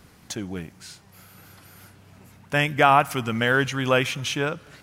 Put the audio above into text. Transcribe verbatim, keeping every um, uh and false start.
two weeks. Thank God for the marriage relationship